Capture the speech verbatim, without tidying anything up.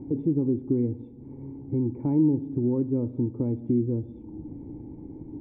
riches of his grace in kindness towards us in Christ Jesus.